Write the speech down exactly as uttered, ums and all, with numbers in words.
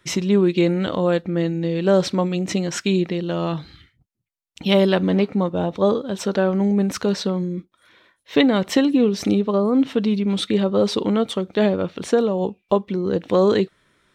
i sit liv igen, og at man øh, lader som om ingenting er sket, eller, ja, eller man ikke må være vred. Altså der er jo nogle mennesker, som finder tilgivelsen i vreden, fordi de måske har været så undertrykt. Det har jeg i hvert fald selv oplevet, at vrede ikke